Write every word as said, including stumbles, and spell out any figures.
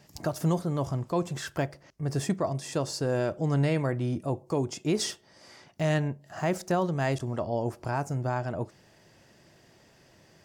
Ik had vanochtend nog een coachingsgesprek met een super enthousiaste ondernemer die ook coach is. En hij vertelde mij, toen we er al over praten waren, ook